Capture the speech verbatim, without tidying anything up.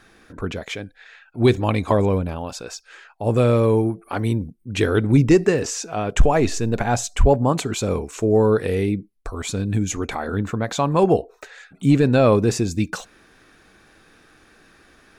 projection with Monte Carlo analysis. Although, I mean, Jared, we did this uh, twice in the past twelve months or so for a person who's retiring from ExxonMobil, even though this is the